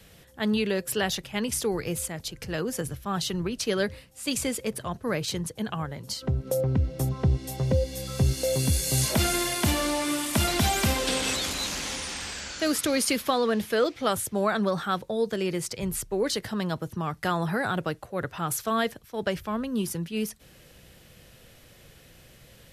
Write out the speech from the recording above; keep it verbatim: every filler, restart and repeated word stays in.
And New Look's Letterkenny store is set to close as the fashion retailer ceases its operations in Ireland. Those stories to follow in full, plus more, and we'll have all the latest in sport coming up with Mark Gallagher at about quarter past five, followed by farming news and views.